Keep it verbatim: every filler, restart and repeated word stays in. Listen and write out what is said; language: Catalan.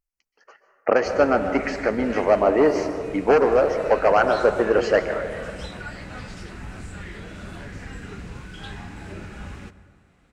Resten antics camins ramaders i bordes o cabanes de pedra seca.